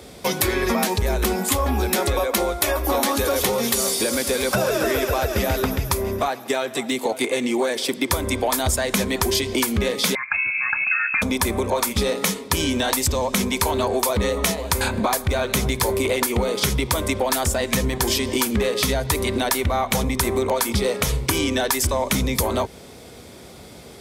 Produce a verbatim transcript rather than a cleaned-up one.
Really bad girl. Let me tell you about really bad girl. Bad girl take the cocky anywhere. Shift the panty on her side, let me push it in there. She on the table or the chair. In at the store, in the corner over there. Bad girl take the cocky anywhere. Shift the panty on her side, let me push it in there. She a take it na the bar, on the table or the chair. In at the store, in the corner.